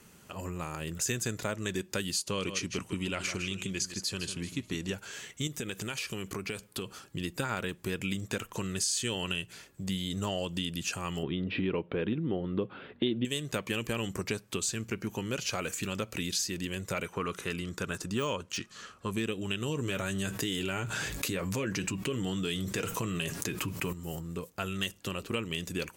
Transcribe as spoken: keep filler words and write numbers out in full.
online. Senza entrare nei dettagli storici, per cui vi lascio il link in descrizione su Wikipedia, Internet nasce come progetto militare per l'interconnessione di nodi, diciamo, in giro per il mondo, e diventa piano piano un progetto sempre più commerciale fino ad aprirsi e diventare quello che è l'Internet di oggi, ovvero un'enorme ragnatela che avvolge tutto il mondo e interconnette tutto il mondo, al netto naturalmente di alcuni